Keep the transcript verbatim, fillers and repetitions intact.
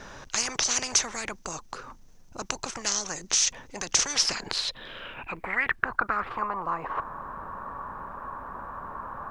I am planning to write a book, a book of knowledge, in the true sense, a great book about human life.